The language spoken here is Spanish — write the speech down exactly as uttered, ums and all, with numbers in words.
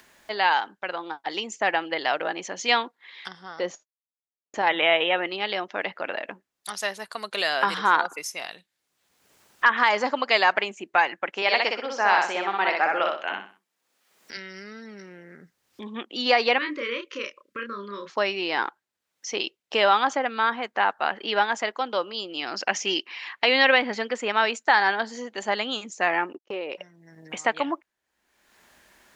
la, perdón, al Instagram de la urbanización, Ajá. te sale ahí Avenida León Febres Cordero. O sea, esa es como que la dirección Ajá. oficial. Ajá, esa es como que la principal, porque ya la, la que, que cruza, cruza se llama María Carlota. Mm. Uh-huh. Y ayer me enteré que, perdón, no, fue hoy día, sí, que van a hacer más etapas y van a hacer condominios, así. Hay una organización que se llama Vistana, no sé si te sale en Instagram, que no, está yeah. como